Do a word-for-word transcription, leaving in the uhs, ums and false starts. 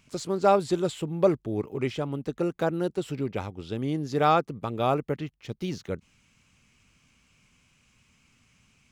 ژَس منٛز آو ضِلعہٕ سُمبل پوٗر اوڈیشہ منتقل کرنہٕ تہٕ سَجوجاہُک زٔمیٖن زِرات بنگال پٮ۪ٹھٕ چھتیس گڑھ